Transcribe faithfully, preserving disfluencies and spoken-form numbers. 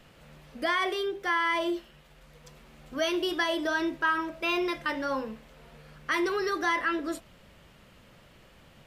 Galing kay Wendy Bailon, pang ten na tanong. Anong lugar ang gusto